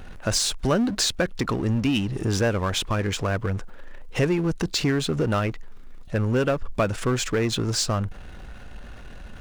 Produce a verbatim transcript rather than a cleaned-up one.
A splendid spectacle indeed is that of our spider's labyrinth, heavy with the tears of the night, and lit up by the first rays of the sun.